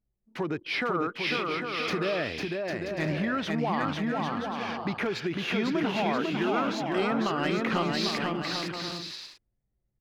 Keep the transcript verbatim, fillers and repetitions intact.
for the church, for the church today. today. And here's and why. Here's why. Because the because human the heart, yours and mine, comes. comes